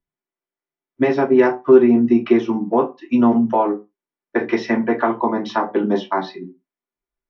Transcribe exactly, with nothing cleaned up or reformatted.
Més aviat podríem dir que és un bot i no un vol, perquè sempre cal començar pel més fàcil.